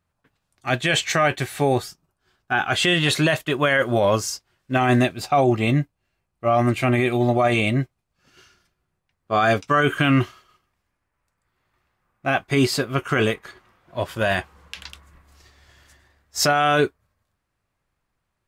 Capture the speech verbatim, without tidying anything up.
I just tried to force that. I should have just left it where it was, knowing that it was holding, rather than trying to get it all the way in. But I have broken that piece of acrylic off there. So